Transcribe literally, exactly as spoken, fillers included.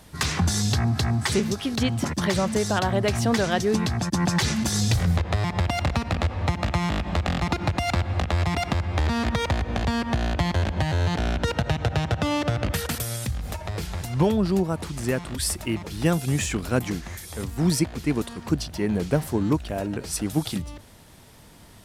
C'est vous qui le dites, présenté par la rédaction de Radio U. Bonjour à toutes et à tous et bienvenue sur Radio U. Vous écoutez votre quotidienne d'infos locales, c'est vous qui le dites.